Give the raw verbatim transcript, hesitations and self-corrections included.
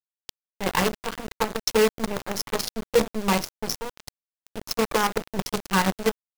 Bei einfachen Tagesthemen wird aus Kostengründen meist versucht, die Zugabe von Zitat